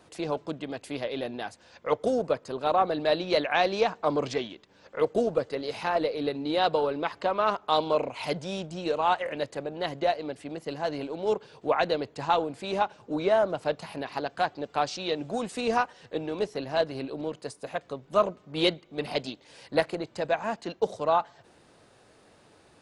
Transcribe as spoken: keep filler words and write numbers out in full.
فيها وقدمت فيها إلى الناس. عقوبة الغرامة المالية العالية أمر جيد، عقوبة الإحالة إلى النيابة والمحكمة أمر حديدي رائع نتمناه دائما في مثل هذه الأمور وعدم التهاون فيها، وياما فتحنا حلقات نقاشية نقول فيها أنه مثل هذه الأمور تستحق الضرب بيد من حديد. لكن التبعات الأخرى